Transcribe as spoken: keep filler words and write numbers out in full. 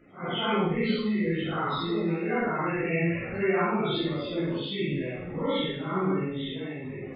Facciamo dischi distanti, in maniera tale che creiamo una situazione possibile. Loro si fermano agli incidenti.